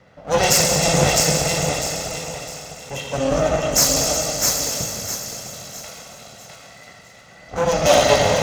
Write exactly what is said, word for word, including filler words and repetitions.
وليس